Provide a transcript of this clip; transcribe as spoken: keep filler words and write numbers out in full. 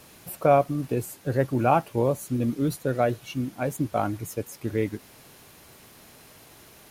Aufgaben des Regulators sind im österreichischen Eisenbahngesetz geregelt.